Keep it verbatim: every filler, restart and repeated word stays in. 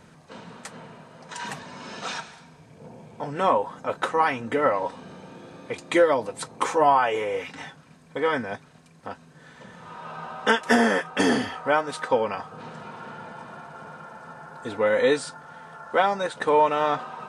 Oh no, a crying girl. A girl that's crying. Can I go in there? No. Round this corner is where it is. Round this corner.